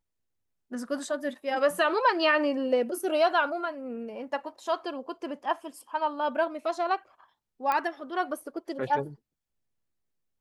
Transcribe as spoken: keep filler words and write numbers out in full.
بس كنت شاطر فيها. بس عموما يعني ال- بص الرياضة عموما، انت كنت شاطر وكنت بتقفل سبحان الله برغم فشلك وعدم حضورك، بس كنت بتقفل. فشل.